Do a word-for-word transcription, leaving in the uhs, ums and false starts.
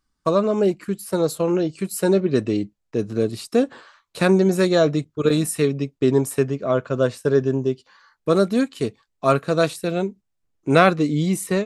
falan ama iki üç sene sonra, iki üç sene bile değil dediler işte. Kendimize geldik, burayı sevdik, benimsedik, arkadaşlar edindik. Bana diyor ki arkadaşların nerede iyiyse